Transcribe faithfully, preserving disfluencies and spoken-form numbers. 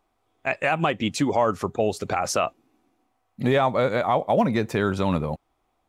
That, that might be too hard for Poles to pass up. Yeah, I, I, I want to get to Arizona, though.